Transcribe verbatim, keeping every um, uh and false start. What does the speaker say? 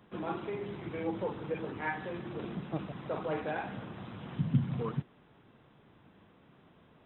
Munchkins, you've been able to post the different accents and stuff like that?